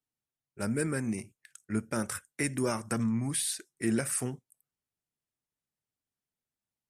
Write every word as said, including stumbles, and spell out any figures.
La même année, le peintre Édouard Dammous et Lafont